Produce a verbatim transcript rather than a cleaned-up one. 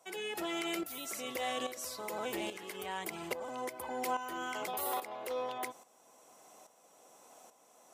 Neman kisilar soyayya ne kuwa.